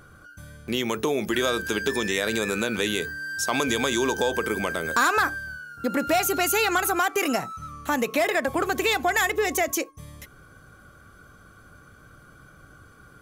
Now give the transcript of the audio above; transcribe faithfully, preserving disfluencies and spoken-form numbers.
நீ மட்டும் உன் பிடிவாதத்தை விட்டு கொஞ்சம் இறங்கி வந்திருந்தேன்னு வையே, சம்பந்தியமா இவ்வளவு கோவப்பட்டிருக்க மாட்டாங்க. ஆமா, இப்படி பேசி பேசி என் மனசை மாத்திருங்க. அந்த கேடுகட்ட குடும்பத்துக்கு என் பொண்ணு அனுப்பி வச்சாச்சு.